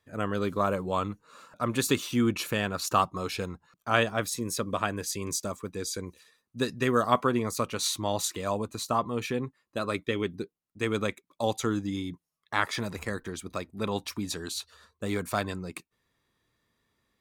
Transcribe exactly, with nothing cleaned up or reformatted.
and I'm really glad it won. I'm just a huge fan of stop motion. I, I've seen some behind the scenes stuff with this, and th- they were operating on such a small scale with the stop motion that like they would they would like alter the action of the characters with like little tweezers that you would find in like